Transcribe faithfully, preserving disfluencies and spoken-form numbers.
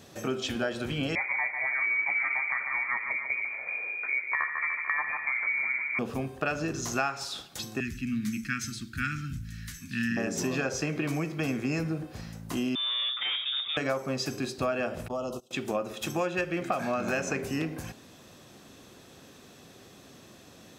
Produtividade do vinhedo. Foi um prazerzaço te ter aqui no Mi Casa Su Casa. É, seja sempre muito bem-vindo e legal conhecer tua história fora do futebol. Do futebol já é bem famosa, essa aqui